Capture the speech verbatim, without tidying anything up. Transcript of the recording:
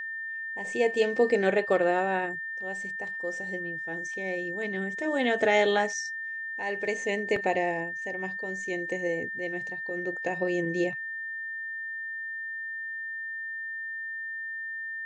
Hacía tiempo que no recordaba todas estas cosas de mi infancia y bueno, está bueno traerlas al presente para ser más conscientes de, de nuestras conductas hoy en día.